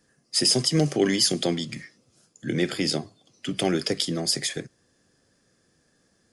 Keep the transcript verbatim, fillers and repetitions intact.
Ses sentiments pour lui sont ambigus, le méprisant tout en le taquinant sexuellement.